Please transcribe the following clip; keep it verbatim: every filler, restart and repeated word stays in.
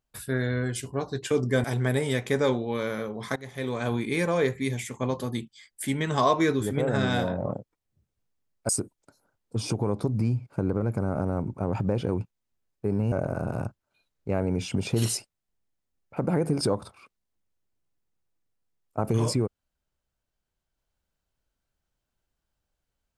في شوكولاتة شوتجان ألمانية كده و- وحاجة حلوة أوي. إيه رأيك فيها الشوكولاتة دي؟ في منها أبيض هي وفي فعلا منها. آه، بس الشوكولاتات دي خلي بالك، انا انا ما بحبهاش قوي، لان هي آه، يعني مش مش هيلسي. بحب حاجات هيلسي اكتر. عارف اه، هيلسي ولا؟